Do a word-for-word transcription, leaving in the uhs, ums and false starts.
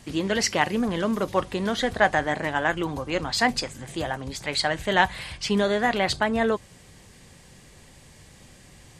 pidiéndoles que arrimen el hombro porque no se trata de regalarle un gobierno a Sánchez, decía la ministra Isabel Celaá, sino de darle a España lo